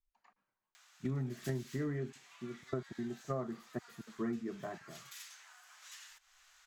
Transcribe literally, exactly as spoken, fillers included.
During the same period, he was personally in the start section of Radio Baghdad.